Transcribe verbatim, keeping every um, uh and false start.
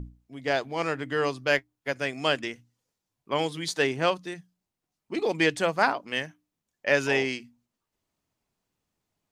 we got one of the girls back, I think, Monday. As long as we stay healthy, we're going to be a tough out, man. As a